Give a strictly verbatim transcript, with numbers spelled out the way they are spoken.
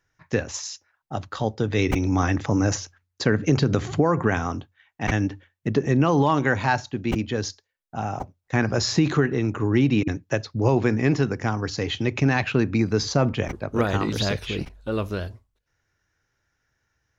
practice of cultivating mindfulness sort of into the foreground. And it, it no longer has to be just uh, kind of a secret ingredient that's woven into the conversation. It can actually be the subject of the right, conversation. Right, exactly. I love that.